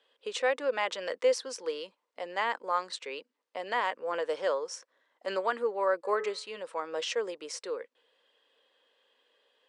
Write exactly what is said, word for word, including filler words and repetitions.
He tried to imagine that this was Lee, and that Longstreet, and that one of the Hills, and the one who wore a gorgeous uniform must surely be Stuart.